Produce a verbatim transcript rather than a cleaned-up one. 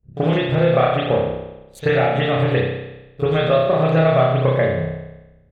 ପୁଣି ଥରେ ବାଜି ପଡ଼। ସେ ରାଜି ନ ହେଲେ ତୁମେ ଦଶ ହଜାର ବାଜି ପକାଇବ।